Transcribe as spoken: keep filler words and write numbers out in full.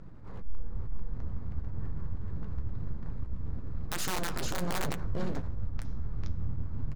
Пошел, пошел, надо, надо.